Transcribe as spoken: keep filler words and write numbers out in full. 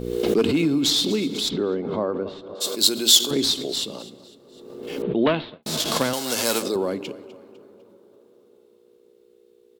But he who sleeps during harvest is a disgraceful son. Blessings crown the head of the righteous.